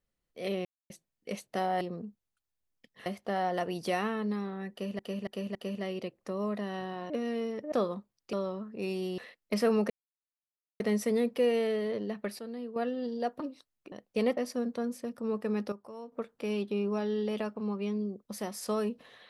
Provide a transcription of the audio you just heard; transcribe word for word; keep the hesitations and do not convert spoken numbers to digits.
eh, es- está, em, está la villana, que es la que es la que es la que es la directora, eh, todo, todo. Y eso como que te enseña que las personas igual la pa- tiene eso, entonces como que me tocó porque yo igual era como bien, o sea, soy.